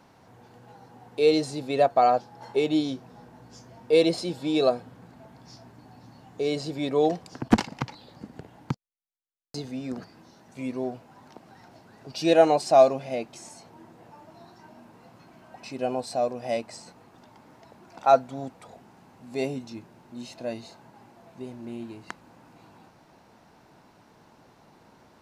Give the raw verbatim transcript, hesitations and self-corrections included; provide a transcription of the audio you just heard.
Ele se vira para ele ele se vira ele se virou se viu virou o Tiranossauro Rex. O Tiranossauro Rex adulto, verde, listras vermelhas.